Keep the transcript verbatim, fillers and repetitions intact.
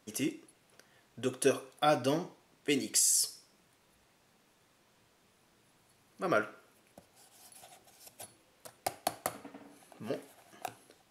Docteur Adam Penix. Pas mal. Bon.